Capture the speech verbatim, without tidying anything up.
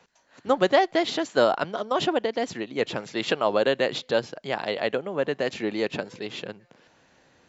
No, but that that's just the I'm not I'm not sure whether that's really a translation or whether that's just yeah I I don't know whether that's really a translation.